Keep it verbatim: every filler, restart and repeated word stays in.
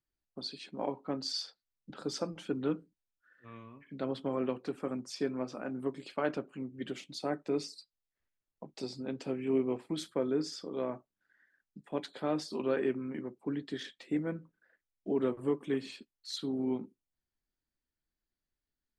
was ich immer auch ganz interessant finde. Mhm. Und da muss man halt auch differenzieren, was einen wirklich weiterbringt, wie du schon sagtest. Ob das ein Interview über Fußball ist oder ein Podcast oder eben über politische Themen oder wirklich zu